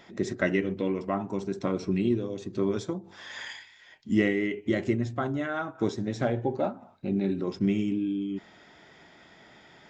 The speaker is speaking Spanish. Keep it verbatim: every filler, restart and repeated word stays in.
que se cayeron todos los bancos de Estados Unidos y todo eso. Y, eh, y aquí en España, pues en esa época, en el dos mil